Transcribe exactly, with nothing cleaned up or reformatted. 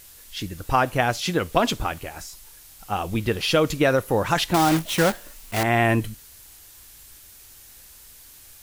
She did the podcast. She did a bunch of podcasts. Uh, we did a show together for HushCon. Sure. And